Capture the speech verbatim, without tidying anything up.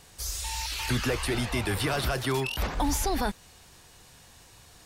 Toute l'actualité de Virage Radio en cent vingt.